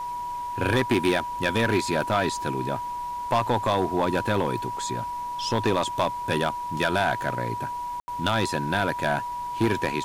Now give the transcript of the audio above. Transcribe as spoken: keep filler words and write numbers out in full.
Repiviä ja verisiä taisteluja, pakokauhua ja teloituksia, sotilaspappeja ja lääkäreitä, naisen nälkää, hirtehis